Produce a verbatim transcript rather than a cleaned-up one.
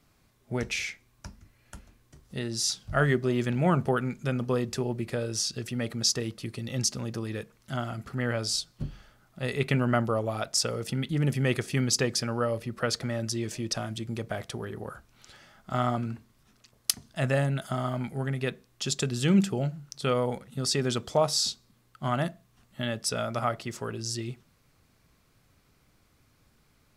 which is arguably even more important than the blade tool, because if you make a mistake, you can instantly delete it. Uh, Premiere has, it can remember a lot. So if you, even if you make a few mistakes in a row, if you press Command Z a few times, you can get back to where you were. Um, and then um, we're going to get just to the zoom tool. So you'll see there's a plus on it, and it's uh, the hotkey for it is Z.